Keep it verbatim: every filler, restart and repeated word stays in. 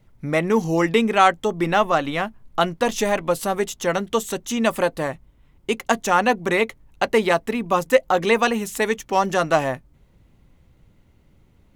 ਮੈਨੂੰ holding rod ਤੋਂ ਬਿਨਾਂ ਵਾਲੀਆਂ ਅੰਤਰ ਸ਼ਹਿਰ ਬੱਸਾਂ ਵਿੱਚ ਚੜ੍ਹਨ ਤੋਂ ਸੱਚੀ ਨਫ਼ਰਤ ਹੈ। ਇੱਕ ਅਚਾਨਕ ਬ੍ਰੇਕ ਅਤੇ ਯਾਤਰੀ ਬੱਸ ਦੇ ਅਗਲੇ ਵਾਲੇ ਹਿੱਸੇ ਵਿੱਚ ਪਹੁੰਚ ਜਾਂਦਾ ਹੈ।